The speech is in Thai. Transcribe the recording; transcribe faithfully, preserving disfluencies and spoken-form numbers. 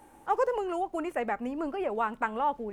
เอาก็ถ้ามึงรู้ว่ากูนิสัยแบบนี้มึงก็อย่าวางตังค์ล่อกู